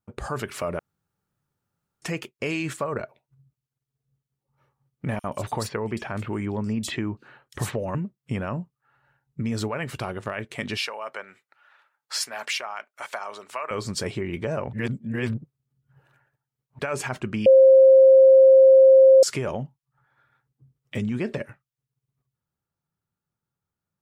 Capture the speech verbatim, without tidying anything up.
a perfect photo. Take a photo. Now, of course, there will be times where you will need to perform, you know. Me as a wedding photographer, I can't just show up and snapshot a thousand photos and say, here you go. It does have to be skill, and you get there.